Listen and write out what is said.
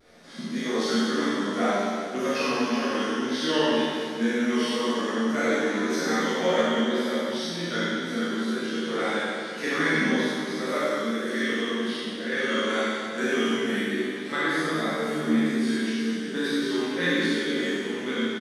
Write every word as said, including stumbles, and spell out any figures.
dicono sempre la verità, lo facciamo non solo nelle commissioni, nello Stato parlamentare, quindi del Senato. Ora abbiamo questa possibilità di iniziare questa legge elettorale che non è nostra, che è stata fatta nel decreto dodici del duemilaventi, ma che è stata fatta finalmente insieme ai cittadini. Questo è un bel esperimento, un bel